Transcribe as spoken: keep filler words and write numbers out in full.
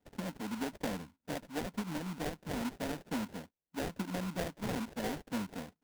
Careful to get started. Tap Walter Money dot com slash printer. Walter Money dot com slash printer.